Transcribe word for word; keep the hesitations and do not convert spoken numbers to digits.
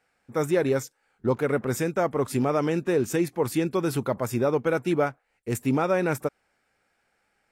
diarias, lo que representa aproximadamente el seis por ciento de su capacidad operativa, estimada en hasta